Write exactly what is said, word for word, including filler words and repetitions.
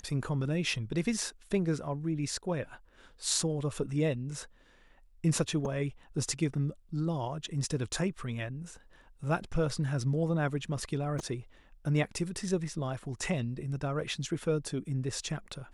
in combination. But if his fingers are really square, sawed off at the ends in such a way as to give them large instead of tapering ends, that person has more than average muscularity, and the activities of his life will tend in the directions referred to in this chapter.